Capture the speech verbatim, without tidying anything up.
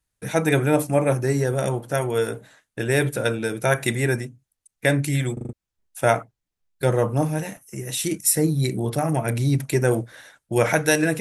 حد جاب لنا في مره هديه بقى وبتاع و... اللي هي بتاع بتاع الكبيره دي، كام كيلو. فجربناها، لا يا شيء سيء وطعمه عجيب كده و... وحد قال لنا